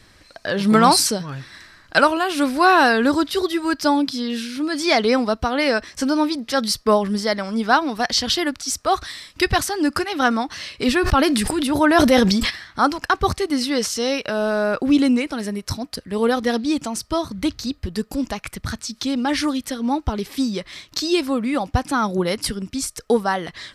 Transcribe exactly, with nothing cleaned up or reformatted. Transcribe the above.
Je me lance. Ouais. Alors là, je vois le retour du beau temps. Qui, je me dis, allez, on va parler... Euh, ça me donne envie de faire du sport. Je me dis, allez, on y va. On va chercher le petit sport que personne ne connaît vraiment. Et je vais parler du coup du roller derby. Hein, donc, importé des U S A, euh, où il est né dans les années trente, le roller derby est un sport d'équipe, de contact, pratiqué majoritairement par les filles, qui évoluent en patin à roulettes sur une piste ovale.